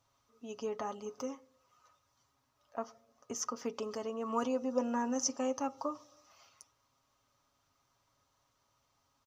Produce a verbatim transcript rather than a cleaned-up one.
ये घेर डाल लेते हैं। अब इसको फिटिंग करेंगे। मोरी अभी बनाना सिखाया था आपको।